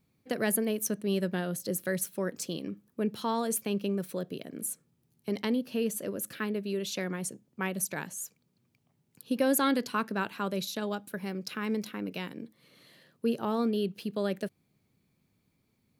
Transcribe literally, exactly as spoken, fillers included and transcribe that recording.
that resonates with me the most is verse fourteen, when Paul is thanking the Philippians. In any case, it was kind of you to share my, my distress. He goes on to talk about how they show up for him time and time again. We all need people like the